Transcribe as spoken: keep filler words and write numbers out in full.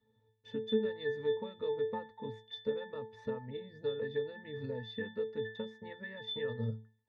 Przyczynę niezwykłego wypadku z czterema psami znalezionymi w lesie dotychczas nie wyjaśniono.